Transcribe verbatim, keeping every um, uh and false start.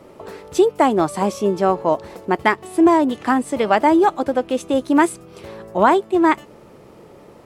賃貸の最新情報、また住まいに関する話題をお届けしていきます。お相手は